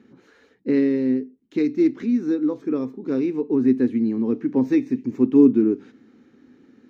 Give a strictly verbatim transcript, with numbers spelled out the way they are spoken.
et, qui a été prise lorsque le Rav Kook arrive aux États-Unis. On aurait pu penser que c'est une photo de